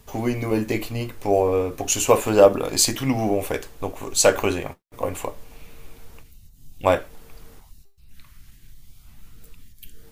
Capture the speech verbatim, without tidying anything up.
trouver une nouvelle technique pour, euh, pour que ce soit faisable. Et c'est tout nouveau en fait. Donc ça a creusé, hein, encore une fois. Ouais.